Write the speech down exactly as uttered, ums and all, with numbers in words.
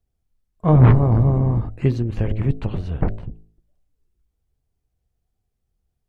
Ah ah ah, izem terkeb-it tɣezalt.